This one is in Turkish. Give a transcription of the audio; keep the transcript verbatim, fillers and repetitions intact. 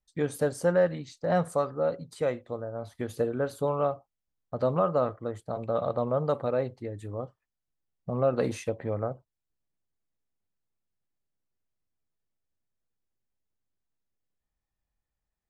Gösterseler işte en fazla iki ay tolerans gösterirler. Sonra adamlar da haklı işte. Adamların da para ihtiyacı var. Onlar da iş yapıyorlar.